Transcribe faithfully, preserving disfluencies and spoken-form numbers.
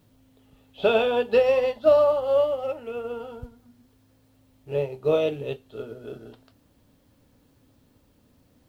se désolent les goélettes.